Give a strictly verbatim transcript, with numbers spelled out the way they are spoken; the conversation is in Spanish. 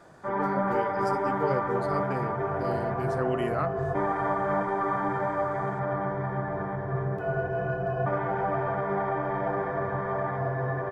ese tipo de cosas de, de, de seguridad.